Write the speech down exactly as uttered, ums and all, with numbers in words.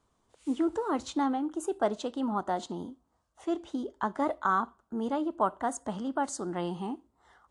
यूँ तो अर्चना मैम किसी परिचय की मोहताज नहीं, फिर भी अगर आप मेरा ये पॉडकास्ट पहली बार सुन रहे हैं